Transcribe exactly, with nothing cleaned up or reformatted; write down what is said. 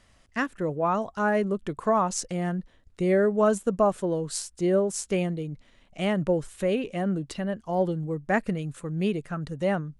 After a while I looked across, and there was the buffalo still standing, and both Fay and Lieutenant Alden were beckoning for me to come to them.